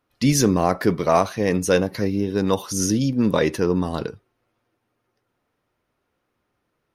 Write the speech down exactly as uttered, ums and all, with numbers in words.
Diese Marke brach er in seiner Karriere noch sieben weitere Male.